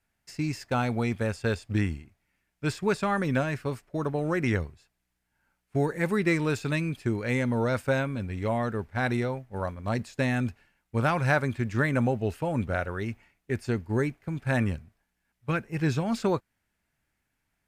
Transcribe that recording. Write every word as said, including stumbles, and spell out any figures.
C Skywave S S B, the Swiss Army knife of portable radios. For everyday listening to A M or F M in the yard or patio or on the nightstand without having to drain a mobile phone battery, it's a great companion. But it is also a